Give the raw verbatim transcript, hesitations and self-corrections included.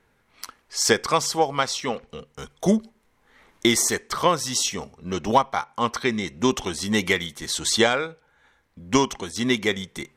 Ces transformations ont un coût et cette transition ne doit pas entraîner d'autres inégalités sociales, d'autres inégalités